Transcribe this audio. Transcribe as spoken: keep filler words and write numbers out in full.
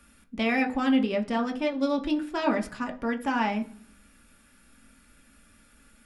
There a quantity of delicate little pink flowers caught Bert's eye.